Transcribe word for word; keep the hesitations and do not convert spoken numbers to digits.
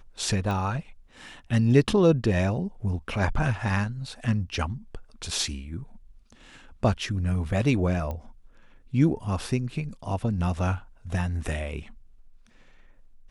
said I, and little Adele will clap her hands and jump to see you. But you know very well you are thinking of another than they.